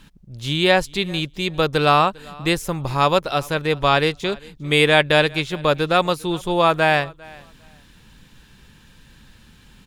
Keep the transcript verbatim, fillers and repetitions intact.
GST नीति बदलाऽ दे संभावत असर दे बारे च मेरा डर किश बधदा मसूस होआ दा ऐ।